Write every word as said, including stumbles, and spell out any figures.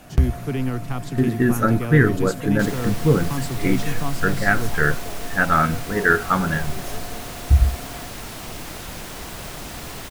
It is unclear what genetic influence H. ergaster had on later hominins.